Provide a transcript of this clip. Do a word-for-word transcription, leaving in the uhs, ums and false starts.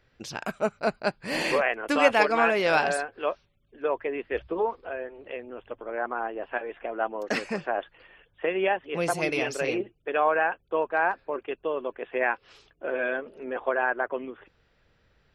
Bueno, ¿tú qué tal? Formas, ¿cómo lo llevas? Eh, lo, lo que dices tú, en, en nuestro programa ya sabes que hablamos de cosas serias y muy está serias, muy bien reír, sí. Pero ahora toca, porque todo lo que sea eh, mejorar la conducción